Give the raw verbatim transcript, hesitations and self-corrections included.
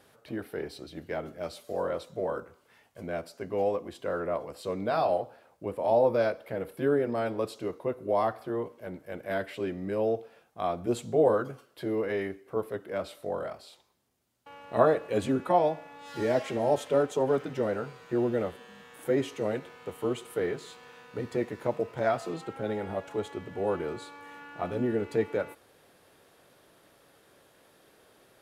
to your faces. You've got an S four S board, and that's the goal that we started out with. So now, with all of that kind of theory in mind, let's do a quick walkthrough and, and actually mill uh, this board to a perfect S four S. All right, as you recall, the action all starts over at the joiner. Here we're going to face joint the first face. May take a couple passes depending on how twisted the board is. Uh, then you're going to take that